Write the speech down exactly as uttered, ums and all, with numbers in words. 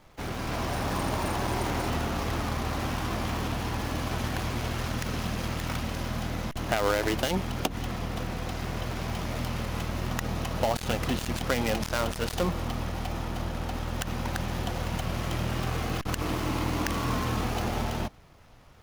Power everything. Boston Acoustics Premium Sound System.